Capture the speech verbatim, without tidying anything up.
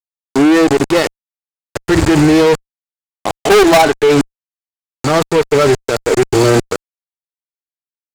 we were able to get a pretty good meal, a whole lot of things, and all sorts of other stuff that we can learn from.